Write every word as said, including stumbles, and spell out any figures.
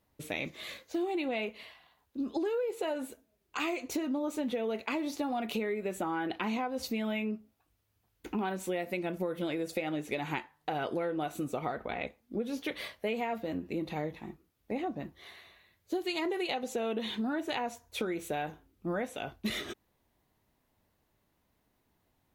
Same. So anyway, Louis says I to Melissa and Joe, like, I just don't want to carry this on. I have this feeling, honestly, I think unfortunately this family's going to ha- uh, learn lessons the hard way, which is true. They have been the entire time. They have been. So at the end of the episode, Marissa asked Teresa, Marissa,